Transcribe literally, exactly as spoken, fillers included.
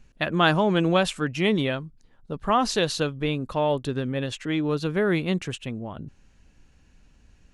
At my home in West Virginia, the process of being called to the ministry was a very interesting one.